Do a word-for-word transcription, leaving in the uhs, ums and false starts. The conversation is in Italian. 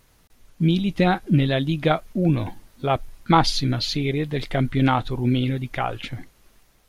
Milita nella Liga uno, la massima serie del campionato rumeno di calcio.